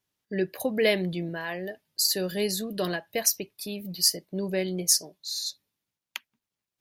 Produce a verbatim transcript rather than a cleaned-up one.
Le problème du mal se résout dans la perspective de cette nouvelle naissance.